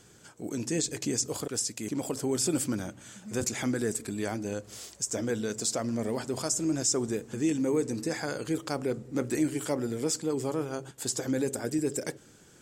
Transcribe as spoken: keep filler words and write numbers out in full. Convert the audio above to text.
وإنتاج أكياس أخرى بلاستيكية كما قلت هو صنف منها ذات الحملات اللي عندها استعمال تستعمل مرة واحدة وخاصة منها السوداء. هذه المواد متاعها غير قابلة مبدئيا غير قابلة للرسكلة وضررها في استعمالات عديدة تأكد